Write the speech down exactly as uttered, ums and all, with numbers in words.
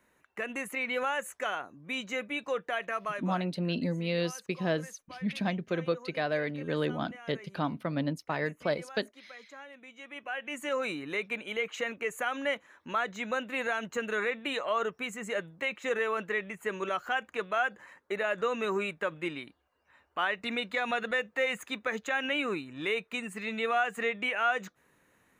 Kandi Srinivaska, B J P ko tata bye bye. Wanting to meet your muse because you're trying to put a book together and you really want it to come from an inspired place. But B J P party se hui, lekin election ke samne Maji Mantri Ramchandra Reddy aur P C C अध्यक्ष रेवंत रेड्डी से मुलाकात के बाद इरादों में हुई तब्दीली। Party में क्या मतभेद थे इसकी पहचान नहीं हुई, लेकिन श्रीनिवास रेड्डी आज